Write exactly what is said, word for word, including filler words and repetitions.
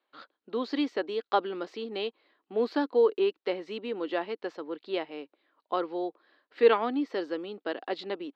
دوسری صدی قبل مسیح نے موسیٰ کو ایک تہذیبی مجاہد تصور کیا ہے اور وہ فرعونی سرزمین پر اجنبی